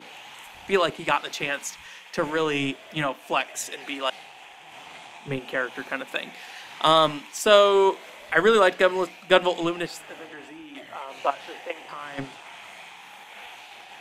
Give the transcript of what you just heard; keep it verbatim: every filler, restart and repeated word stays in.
feel like he got the chance to really, you know, flex and be like main character kind of thing. Um, so I really liked Gunvolt Illuminous Avenger Z, um, but at the same time,